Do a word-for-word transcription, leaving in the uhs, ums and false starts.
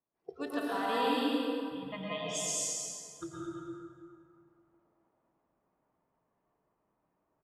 Put the body in the base.